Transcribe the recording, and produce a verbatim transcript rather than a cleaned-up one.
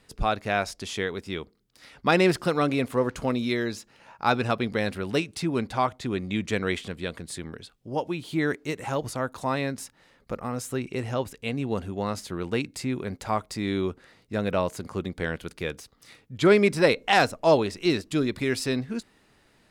this podcast to share it with you. My name is Clint Runge, and for over twenty years, I've been helping brands relate to and talk to a new generation of young consumers. What we hear, it helps our clients, but honestly, it helps anyone who wants to relate to and talk to young adults, including parents with kids. Joining me today, as always, is Julia Peterson, who's